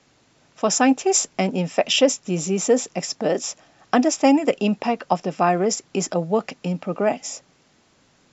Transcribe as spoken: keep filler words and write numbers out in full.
for scientists and infectious diseases experts understanding the impact of the virus is a work in progress